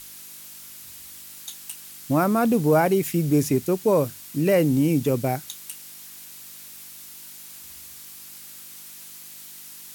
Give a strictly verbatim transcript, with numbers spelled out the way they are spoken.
Muhammadu Buhari fi gbèsè tó pọ̀ lẹ̀ ní ìjọba.